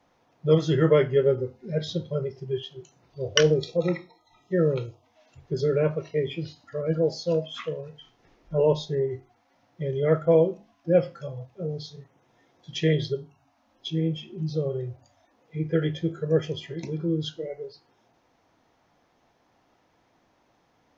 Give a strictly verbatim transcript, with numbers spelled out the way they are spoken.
Notice are hereby given the Atchison Planning Commission will hold a public hearing because they're an application for Triangle Self Storage L L C and Yarco Devco L L C to change the change in zoning eight thirty-two Commercial Street, legally described as